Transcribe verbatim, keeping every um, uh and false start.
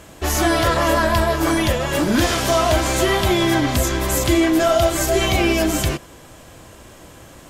Live those dreams, scheme those schemes.